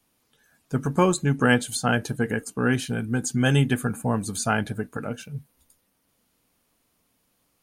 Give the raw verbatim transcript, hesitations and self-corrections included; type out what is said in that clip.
The proposed new branch of scientific exploration admits many different forms of scientific production.